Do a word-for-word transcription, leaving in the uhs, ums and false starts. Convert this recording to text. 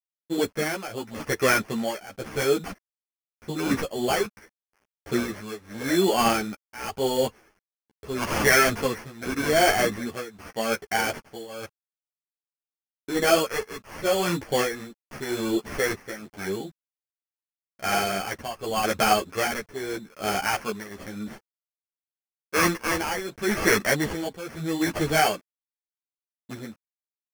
with them. I hope you stick around for more episodes. Please like, please review on Apple, please share on social media, as you heard Spark ask for. You know, it, it's so important to say thank you. Uh, I talk a lot about gratitude, uh, affirmations, and, and I appreciate every single person who reaches out. You can